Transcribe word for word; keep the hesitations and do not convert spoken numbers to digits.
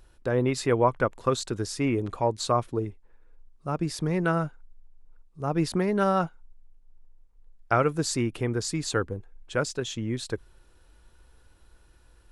Dionysia walked up close to the sea and called softly, Labismena! Labismena! Out of the sea came the sea serpent, just as she used to